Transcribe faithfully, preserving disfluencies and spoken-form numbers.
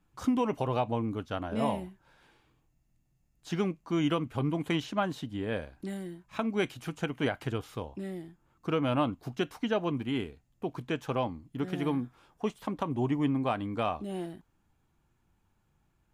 큰 돈을 벌어가 버는 거잖아요. 네. 지금 그 이런 변동성이 심한 시기에 네. 한국의 기초체력도 약해졌어. 네. 그러면은 국제 투기 자본들이 또 그때처럼 이렇게 네. 지금 호시탐탐 노리고 있는 거 아닌가. 네.